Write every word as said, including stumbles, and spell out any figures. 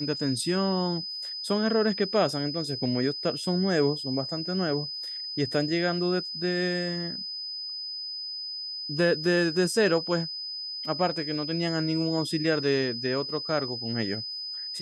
de atención. Son errores que pasan. Entonces, como ellos ta- son nuevos, son bastante nuevos, y están llegando de, de, de, de, de cero, pues, aparte que no tenían a ningún auxiliar de, de otro cargo con ellos.